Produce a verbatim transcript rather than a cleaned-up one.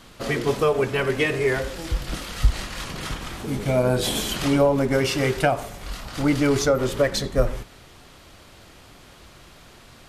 People thought we'd never get here because we all negotiate tough. We do, so does Mexico.